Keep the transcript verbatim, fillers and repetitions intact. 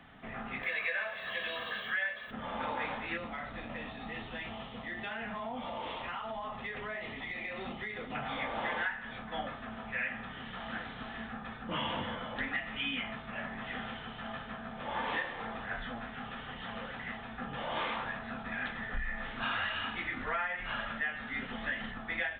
He's going to get up, he's going to do a little stretch. No big deal. Mark's going to finish his thing. You're done at home, towel off, get ready, because you're going to get a little breather. You're not keep going, okay? Bring that knee in. That's it. That's one. That's okay. Give you variety. That's a beautiful thing. We got